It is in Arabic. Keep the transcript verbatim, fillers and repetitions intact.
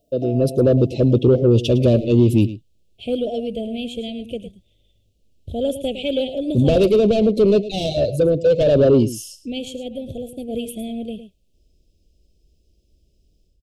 اللي الناس كلها بتحب تروح وتشجع النادي فيه. حلو قوي ده، ماشي نعمل كده. خلاص طيب حلو، يلا بعد كده بقى ممكن نطلع زي ما قلت لك على باريس. ماشي بعد ما خلصنا باريس هنعمل ايه؟